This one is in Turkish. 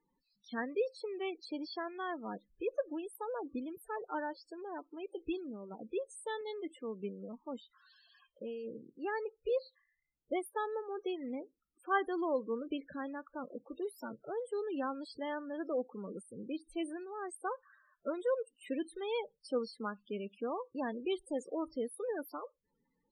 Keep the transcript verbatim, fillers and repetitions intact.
kendi içinde çelişenler var. Bir de bu insanlar bilimsel araştırma yapmayı da bilmiyorlar. Diyetisyenlerin de çoğu bilmiyor. Hoş. Ee, yani bir beslenme modelinin faydalı olduğunu bir kaynaktan okuduysan önce onu yanlışlayanları da okumalısın. Bir tezin varsa önce onu çürütmeye çalışmak gerekiyor. Yani bir tez ortaya sunuyorsan